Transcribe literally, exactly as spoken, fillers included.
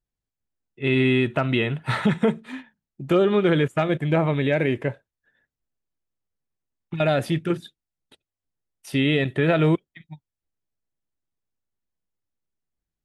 Y también, todo el mundo se le está metiendo a familia rica. Parásitos. Sí, entonces a lo último.